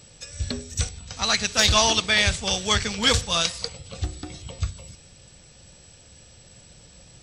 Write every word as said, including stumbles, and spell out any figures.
I'd like to thank all the bands for working with us